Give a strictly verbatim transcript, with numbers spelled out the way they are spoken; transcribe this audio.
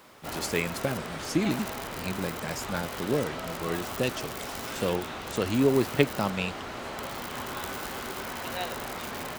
just say in Spanish, ceiling. And he'd be like, that's not the word. The word is techo. So, so he always picked on me